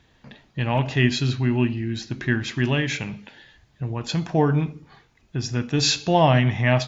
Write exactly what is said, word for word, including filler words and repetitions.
In all cases, we will use the Peirce relation. And what's important is that this spline has